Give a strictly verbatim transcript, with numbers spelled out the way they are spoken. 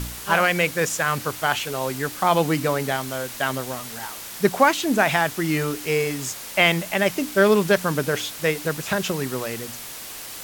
how do I make this sound professional? You're probably going down the down the wrong route. The questions I had for you is, and and I think they're a little different, but they're they, they're potentially related.